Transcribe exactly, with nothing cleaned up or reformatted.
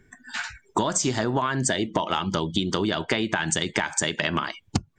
嗰次喺灣仔博覽道見到有雞蛋仔格仔餅賣。